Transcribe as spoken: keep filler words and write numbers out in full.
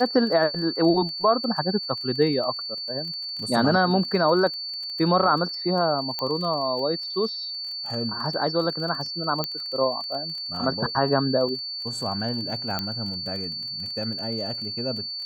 الإعل... وبرضه الحاجات التقليديه اكتر، فاهم؟ بص يعني انا انا ممكن اقول لك في مره عملت فيها مكرونه وايت صوص، حلو. حس... عايز اقول لك ان انا حسيت ان انا عملت اختراع، فاهم؟ ما عملت ب- حاجه جامده قوي. بصوا، اعمال الاكل عامه ممتعه جدا، انك تعمل اي اكل كده بت...